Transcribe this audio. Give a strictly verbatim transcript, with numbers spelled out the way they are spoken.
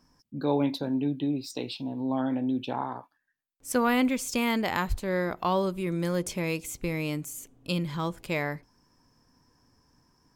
go into a new duty station and learn a new job. So I understand after all of your military experience in healthcare,